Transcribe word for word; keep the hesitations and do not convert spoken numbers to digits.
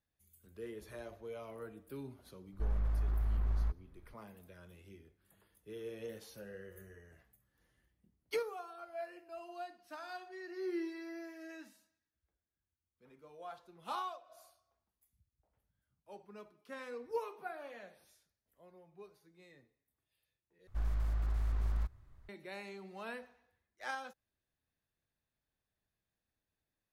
The day is halfway already through, so we going into the evening, so we declining down in here. Yes, sir. You already know what time it is. Finna go watch them Hawks. Open up a can of whoop ass on them books again. Yeah. Game one. Y'all